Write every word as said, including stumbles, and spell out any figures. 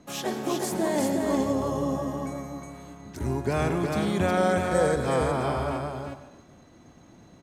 Wszechmocnego. Druga Ruth i Rachela.